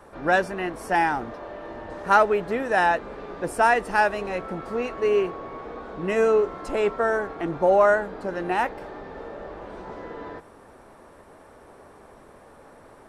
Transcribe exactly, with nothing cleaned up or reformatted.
resonant sound. How we do that, besides having a completely new taper and bore to the neck,